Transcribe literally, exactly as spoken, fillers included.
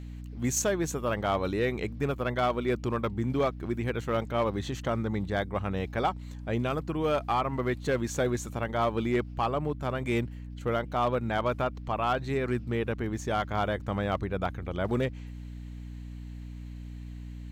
විස්සයි විස්ස තරංගාවලියෙන් එක් දින තරංගාවලිය තුනට බිඳුවක් විදිහට ශ්‍රී ලංකාව විශිෂ්ටාන්දමින් ජයග්‍රහණය කළා. අයින් අනතුරුව ආරම්භ වෙච්ච විස්සයි විස්ස තරංගාවලියේ පළමු තරඟයෙන් ශ්‍රී ලංකාව නැවතත් පරාජය රිද්මයට පිවිසි ආකාරයක් තමයි අපිට දක්නට ලැබුණේ.